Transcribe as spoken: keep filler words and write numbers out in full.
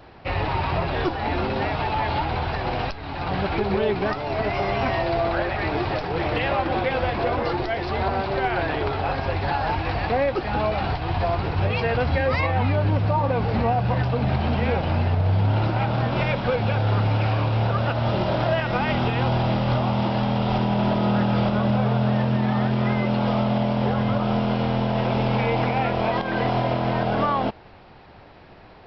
Rig, that's Dale, I'm gonna get that Jones track sheet on Friday. They said, let's go. You ever thought of it? Yeah. Yeah, put it up. Look at that behind Dale.